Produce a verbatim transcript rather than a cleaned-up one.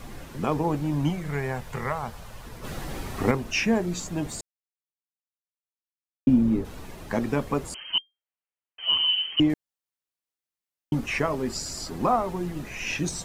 на лоне мира и отрад промчались навсегда, когда под венчалась славою счастья.